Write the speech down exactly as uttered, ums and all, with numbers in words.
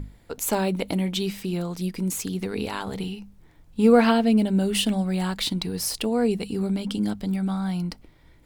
Outside the energy field, you can see the reality. You are having an emotional reaction to a story that you were making up in your mind.